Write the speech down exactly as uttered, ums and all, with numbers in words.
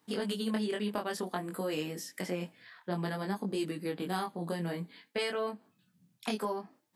magiging mahirap yung papasukan ko eh. Kasi, alam mo naman ako, baby girl din ako, ganun. Pero, ay ko,